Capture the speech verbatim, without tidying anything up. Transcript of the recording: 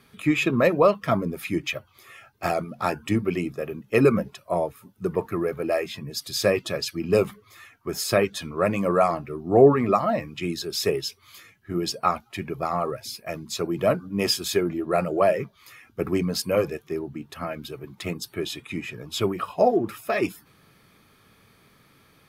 Execution may well come in the future. Um, I do believe that an element of the book of Revelation is to say to us, we live with Satan running around, a roaring lion, Jesus says, who is out to devour us. And so we don't necessarily run away, but we must know that there will be times of intense persecution. And so we hold faith